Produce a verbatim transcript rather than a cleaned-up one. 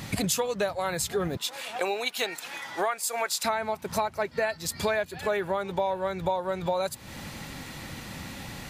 We controlled that line of scrimmage, and when we can run so much time off the clock like that, just play after play, run the ball, run the ball, run the ball, that's